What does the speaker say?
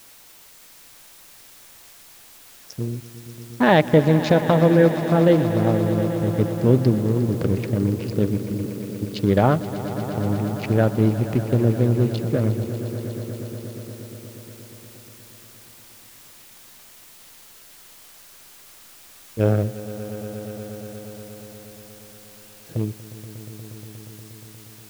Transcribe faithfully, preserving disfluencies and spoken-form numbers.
Sim. Ah, é que a gente já tava meio que calejado, né? Porque todo mundo praticamente teve que, que tirar. Então a gente já desde pequeno vem investigando. Aham, sim.